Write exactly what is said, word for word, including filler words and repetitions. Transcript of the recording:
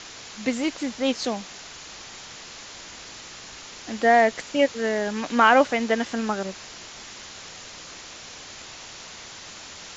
بزيت الزيتون. ده كتير آه، م- معروف عندنا في المغرب.